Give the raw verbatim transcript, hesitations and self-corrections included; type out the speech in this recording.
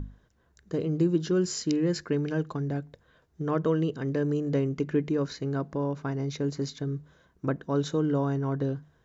The individual's serious criminal conduct not only undermined the integrity of Singapore financial system but also law and order.